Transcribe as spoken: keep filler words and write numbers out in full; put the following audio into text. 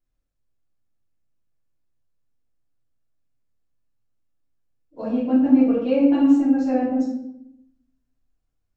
Oye, cuéntame, ¿por qué están haciendo ese evento?